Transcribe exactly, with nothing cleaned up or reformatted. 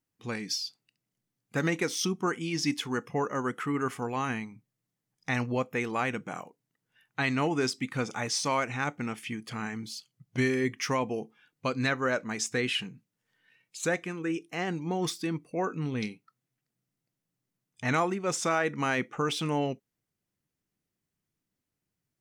place that make it super easy to report a recruiter for lying and what they lied about. I know this because I saw it happen a few times. Big trouble, but never at my station. Secondly, and most importantly, and I'll leave aside my personal